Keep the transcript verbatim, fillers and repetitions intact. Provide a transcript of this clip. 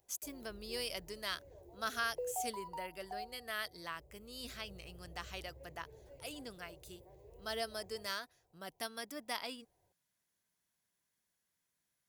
ꯁꯤꯟꯕ ꯃꯤꯑꯣꯏ ꯑꯗꯨꯅ ꯃꯍꯥꯛ ꯁꯤꯂꯤꯟꯗꯔꯒ ꯂꯣꯏꯅꯅ ꯂꯥꯛꯀꯅꯤ ꯍꯥꯏꯅ ꯑꯩꯉꯣꯟꯗ ꯍꯥꯏꯔꯛꯄꯗ ꯑꯩ ꯅꯨꯡꯉꯥꯏꯈꯤ, ꯃꯔꯝ ꯑꯗꯨꯅ ꯃꯇꯝ ꯑꯗꯨꯗ ꯑꯩ